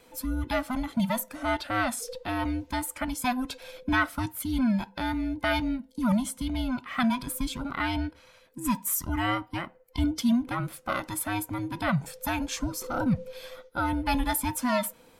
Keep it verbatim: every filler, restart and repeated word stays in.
du davon noch nie was gehört hast, ähm, das kann ich sehr gut nachvollziehen. Ähm, beim Ioni-Steaming handelt es sich um ein Sitz- oder ja, Intimdampfbad. Das heißt, man bedampft seinen Schoßraum. Und wenn du das jetzt hörst,